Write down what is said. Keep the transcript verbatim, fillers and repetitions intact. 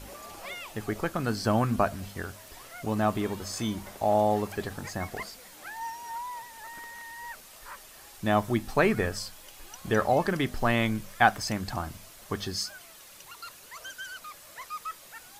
If we click on the zone button here, we'll now be able to see all of the different samples. Now if we play this, they're all going to be playing at the same time, which is